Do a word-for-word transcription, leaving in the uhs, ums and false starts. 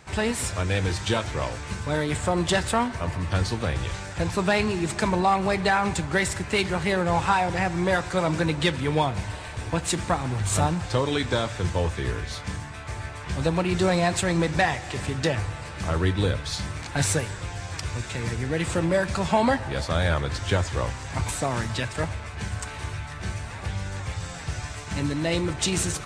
Please? My name is Jethro. Where are you from, Jethro? I'm from Pennsylvania. Pennsylvania? You've come a long way down to Grace Cathedral here in Ohio to have a miracle, and I'm going to give you one. What's your problem, son? I'm totally deaf in both ears. Well, then what are you doing answering me back if you're deaf? I read lips. I see. Okay, are you ready for a miracle, Homer? Yes, I am. It's Jethro. I'm sorry, Jethro. In the name of Jesus